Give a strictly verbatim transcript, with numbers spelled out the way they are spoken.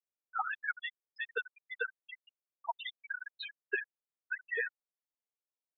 la République des États-Unis d'Amérique continue à insulter la guerre.